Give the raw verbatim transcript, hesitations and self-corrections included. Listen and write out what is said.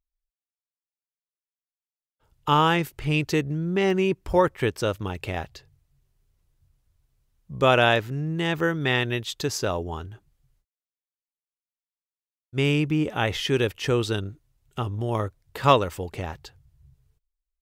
I've painted many portraits of my cat, but I've never managed to sell one. Maybe I should have chosen a more colorful cat.